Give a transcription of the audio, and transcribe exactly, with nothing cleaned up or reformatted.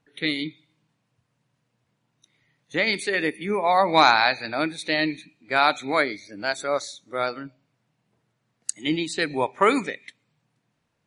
thirteen. James said, if you are wise and understand God's ways, and that's us, brethren. And then he said, well, prove it.